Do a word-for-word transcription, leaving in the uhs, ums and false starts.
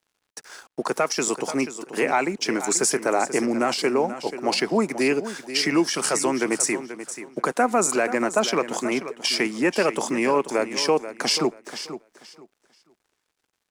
הוא כתב שזו תוכנית ריאלית שמבוססת על האמונה שלו, או כמו שהוא הגדיר, שילוב של חזון ומציאות. הוא כתב אז להגנתה של התוכנית שיתר התוכניות והגישות כשלו.